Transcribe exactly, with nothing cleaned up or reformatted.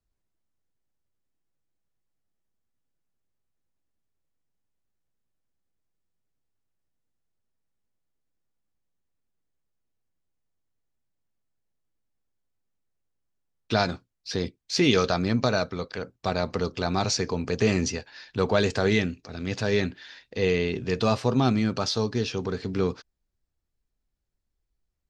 Claro, sí. Sí, o también para, procla- para proclamarse competencia, lo cual está bien, para mí está bien. Eh, de todas formas, a mí me pasó que yo, por ejemplo,